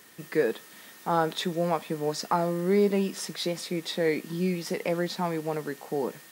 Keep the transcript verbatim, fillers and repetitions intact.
good uh, to warm up your voice. I really suggest you to use it every time you want to record.